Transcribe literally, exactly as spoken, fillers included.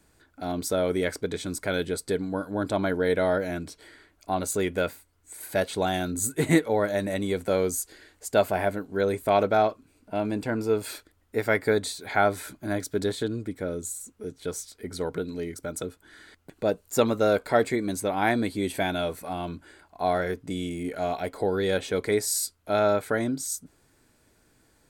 Um, so the expeditions kind of just didn't weren't, weren't on my radar, and honestly, the f- fetch lands or and any of those stuff I haven't really thought about um, in terms of if I could have an expedition, because it's just exorbitantly expensive. But some of the card treatments that I'm a huge fan of um, are the uh, Ikoria Showcase uh, frames.